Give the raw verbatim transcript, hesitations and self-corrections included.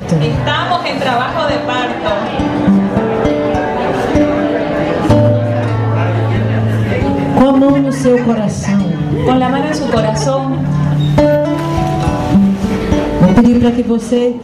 Estamos en trabajo de parto. Com a mão no seu coração. Com la mano en su corazón. Vou pedir para que você